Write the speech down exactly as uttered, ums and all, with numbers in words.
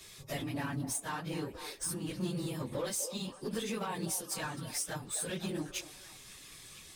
V terminálním stádiu, zmírnění jeho bolestí, udržování sociálních vztahů s rodinou